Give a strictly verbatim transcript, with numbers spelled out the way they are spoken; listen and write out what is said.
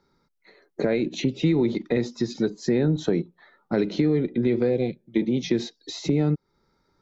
Kaj ĉi tiuj estis la sciencoj, al kiuj li vere dediĉis sian vivon.